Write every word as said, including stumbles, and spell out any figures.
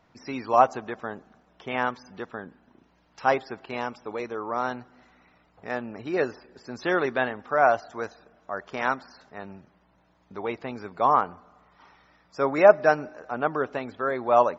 He sees lots of different camps, different types of camps, the way they're run. And he has sincerely been impressed with our camps and the way things have gone. So we have done a number of things very well at